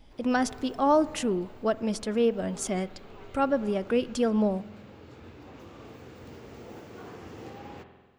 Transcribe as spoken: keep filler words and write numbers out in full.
It must be all true what Mister Rayburn said, probably a great deal more.